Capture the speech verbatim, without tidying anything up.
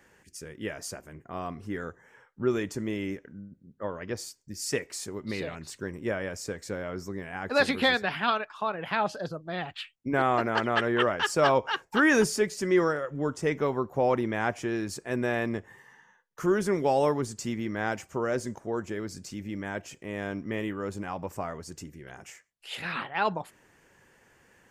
could say, yeah, seven um, here. Really, to me, or I guess the six made six. it on screen. Yeah, yeah, six. I, I was looking at action. Unless you versus... count the haunted house as a match. No, no, no, no. You're right. So three of the six to me were were takeover quality matches, and then Cruz and Waller was a T V match. Perez and Corjay was a T V match, and Mandy Rose and Alba Fire was a T V match. God, Alba.